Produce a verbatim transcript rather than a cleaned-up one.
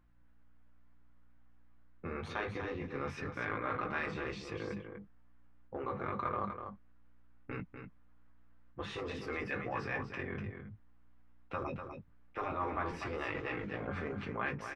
うん、サイケデリックな世界をなんか大事にしてる音楽だから、うんうん。もう真実見てもうぜっていう。ただただ、ただ頑張りすぎないでみたいな雰囲気もありつつ。